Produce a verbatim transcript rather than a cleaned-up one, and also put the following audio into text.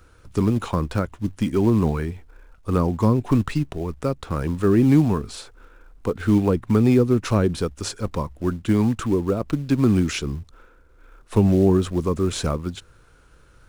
them in contact with the Illinois and Algonquin people at that time very numerous, but who, like many other tribes at this epoch, were doomed to a rapid diminution from wars with other savage